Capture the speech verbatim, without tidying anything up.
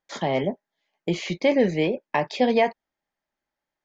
Israël et fut élevé à Kiryat